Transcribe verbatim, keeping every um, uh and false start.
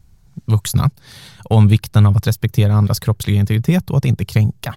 vuxna om vikten av att respektera andras kroppsliga integritet och att inte kränka.